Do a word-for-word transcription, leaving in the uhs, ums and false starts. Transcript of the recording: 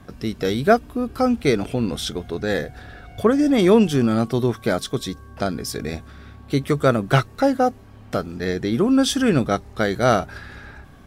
やっていた医学関係の本の仕事で、これでね、よんじゅうななとどうふけんあちこち行ったんですよね。結局、あの、学会があったんで、で、いろんな種類の学会が、